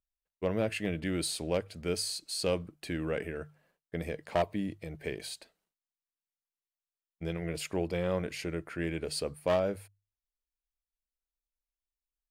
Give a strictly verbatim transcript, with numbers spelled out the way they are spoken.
What I'm actually going to do is select this sub two right here. I'm going to hit copy and paste. And then I'm going to scroll down. It should have created a sub five.